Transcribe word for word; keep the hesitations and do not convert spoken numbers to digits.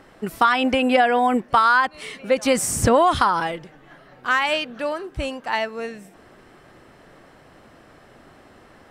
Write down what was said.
Finding your own path, which is so hard. I don't think I was